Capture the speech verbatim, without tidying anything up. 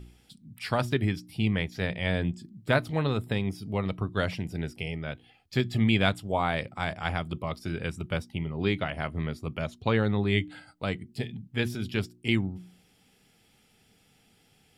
trusted his teammates. And that's one of the things, one of the progressions in his game that, to, to me, that's why I, I have the Bucks as, as the best team in the league. I have him as the best player in the league. Like, t- this is just a